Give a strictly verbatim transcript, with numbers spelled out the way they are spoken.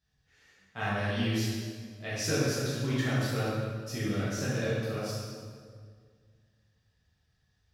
and uh, use a service such as WeTransfer to uh, send it over to us.